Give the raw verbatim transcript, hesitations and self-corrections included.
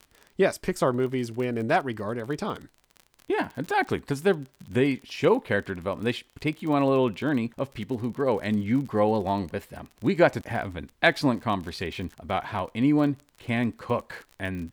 Yes, Pixar movies win in that regard every time. Yeah, exactly. Because they they show character development. They take you on a little journey of people who grow, and you grow along with them. We got to have an excellent conversation about how anyone can cook. And